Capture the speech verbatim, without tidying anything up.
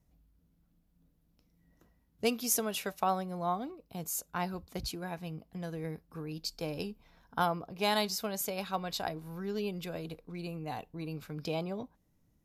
Thank you so much for following along. It's I hope that you are having another great day. Um, again, I just want to say how much I really enjoyed reading that reading from Daniel.